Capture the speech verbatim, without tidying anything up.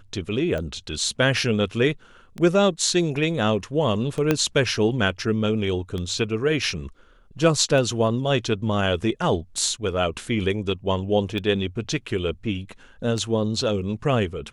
actively and dispassionately, without singling out one for especial matrimonial consideration, just as one might admire the Alps without feeling that one wanted any particular peak as one's own private